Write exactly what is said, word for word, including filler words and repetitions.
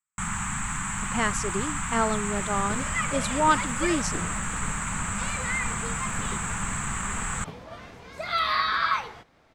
Capacity, Alan went on, is want of reason.